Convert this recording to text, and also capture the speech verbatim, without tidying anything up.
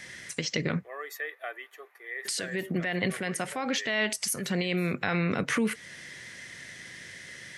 Das Wichtige. So werden Influencer vorgestellt, das Unternehmen ähm, approved